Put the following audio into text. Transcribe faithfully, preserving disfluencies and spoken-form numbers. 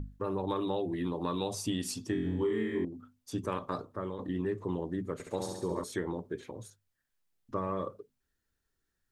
Ben, normalement, oui. Normalement, si, si t'es doué ou si t'as un, un talent inné, comme on dit, ben, je pense que tu auras sûrement tes chances. Ben,